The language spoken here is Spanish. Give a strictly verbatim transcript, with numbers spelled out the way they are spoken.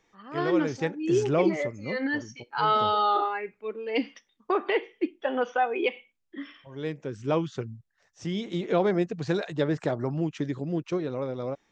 que Ah, luego no le decían sabía que le Slowson, ¿no? decían Por, así. por lento, Ay, por lento, pobrecito, no sabía. por lento, Slowson. Sí, y obviamente, pues él ya ves que habló mucho y dijo mucho, y a la hora de la hora